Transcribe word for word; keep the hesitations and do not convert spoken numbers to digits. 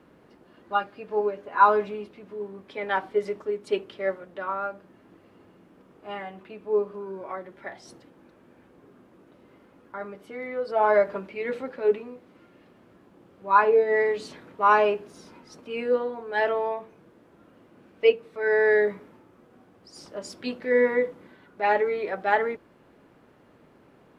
like people with allergies, people who cannot physically take care of a dog, and people who are depressed. Our materials are a computer for coding, wires, lights, steel, metal, fake fur, a speaker, battery, a battery.